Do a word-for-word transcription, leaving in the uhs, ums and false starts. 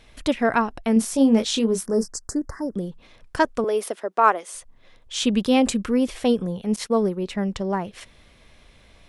lifted her up, and seeing that she was laced too tightly, cut the lace of her bodice. She began to breathe faintly and slowly returned to life.